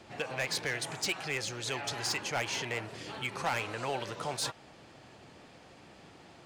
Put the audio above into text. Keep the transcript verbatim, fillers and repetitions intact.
that they've experienced, particularly as a result of the situation in Ukraine and all of the consequences